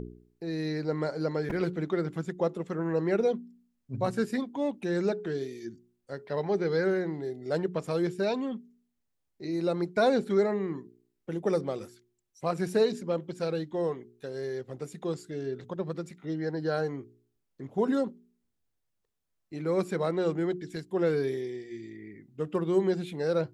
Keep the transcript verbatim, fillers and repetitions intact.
eh, la, la mayoría de las películas de fase cuatro fueron una mierda. Fase cinco, que es la que acabamos de ver en, en el año pasado y este año, y la mitad estuvieron películas malas. Fase seis va a empezar ahí con eh, Fantásticos, eh, los Cuatro Fantásticos, que viene ya en, en julio, y luego se van en dos mil veintiséis con la de Doctor Doom y esa chingadera.